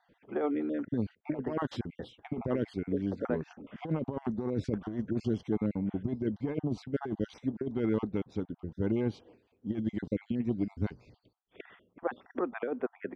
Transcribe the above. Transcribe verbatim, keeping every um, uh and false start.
Leonine. Είναι παράξενος. Είναι παράξενος. Θέλω να πάμε τώρα στα του σας και να μου πείτε ποια είναι σήμερα η βασική προτεραιότητα της αντιπεριφέρειας για την Κεφαλονιά και την Ιθάκη. Η βασική προτεραιότητα για την